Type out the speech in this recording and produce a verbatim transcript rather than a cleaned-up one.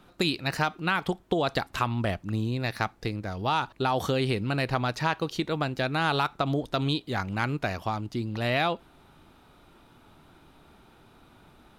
ตินะครับนาคทุกตัวจะทำแบบนี้นะครับเพียงแต่ว่าเราเคยเห็นมันในธรรมชาติก็คิดว่ามันจะน่ารักตะมุตะมิอย่างนั้นแต่ความจริงแล้ว